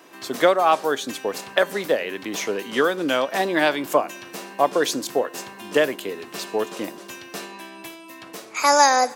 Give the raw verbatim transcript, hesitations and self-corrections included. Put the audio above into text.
So go to Operation Sports every day to be sure that you're in the know and you're having fun. Operation Sports, dedicated to sports gaming. Hello,